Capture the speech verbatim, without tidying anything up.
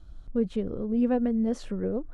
Would you leave him in this room?